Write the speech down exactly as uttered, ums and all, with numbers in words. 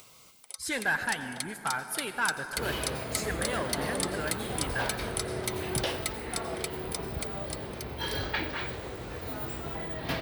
现代汉语语法最大的特点是没有严格意义的。